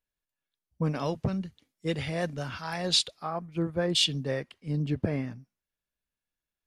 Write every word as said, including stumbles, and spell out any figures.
When opened, it had the highest observation deck in Japan.